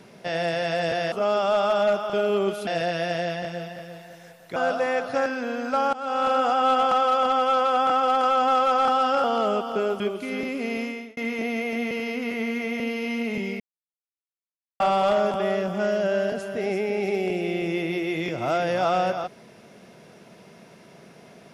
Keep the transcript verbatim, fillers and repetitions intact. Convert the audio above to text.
ज़ात हुसैन काले खल्लात की आले हस्ती हयात